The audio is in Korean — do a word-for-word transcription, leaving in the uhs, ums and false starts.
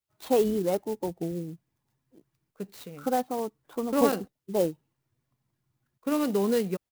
제이 외국어고. 그치. 그래서 저는 거기 그러면 네. 그러면 너는 여